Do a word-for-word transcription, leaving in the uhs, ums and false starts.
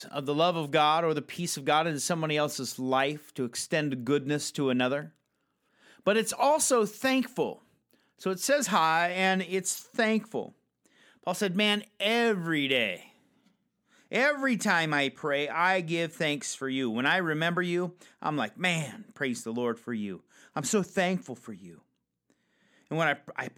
of the love of God or the peace of God into somebody else's life to extend goodness to another. But it's also thankful. So it says hi, and it's thankful. Paul said, man, every day, every time I pray, I give thanks for you. When I remember you, I'm like, man, praise the Lord for you. I'm so thankful for you. And when I, I